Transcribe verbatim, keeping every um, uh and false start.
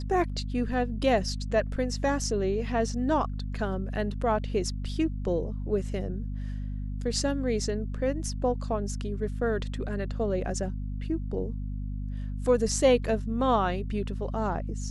suspect you have guessed that Prince Vasily has not come and brought his pupil with him. For some reason, Prince Bolkonsky referred to Anatoly as a pupil, for the sake of my beautiful eyes.